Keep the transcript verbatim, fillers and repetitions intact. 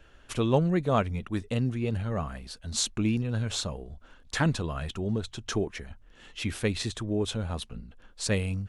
After long regarding it with envy in her eyes and spleen in her soul, tantalized almost to torture, she faces towards her husband, saying,